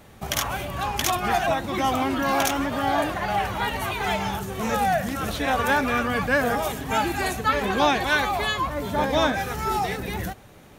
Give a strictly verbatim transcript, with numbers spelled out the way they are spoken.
This tackle got one girl right on the ground. And they just beat the shit out of that man right there. For what? For what?